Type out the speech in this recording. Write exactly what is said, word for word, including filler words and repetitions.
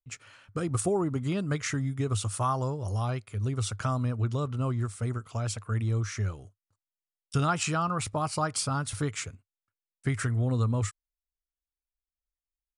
But before we begin, make sure you give us a follow, a like, and leave us a comment. We'd love to know your favorite classic radio show. Tonight's genre spotlights science fiction, featuring one of the most